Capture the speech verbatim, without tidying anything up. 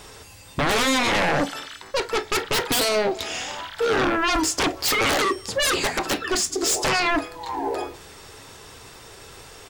One step too late. We have the crystal star.